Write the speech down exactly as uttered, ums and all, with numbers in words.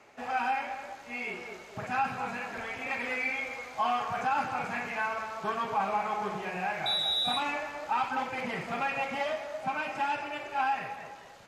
पचास percent committee रख लेगी और पचास परसेंट इनाम दोनों पहलवानों को दिया जाएगा। समय आप लोग देखिए, समय देखिए, समय चार मिनट का है।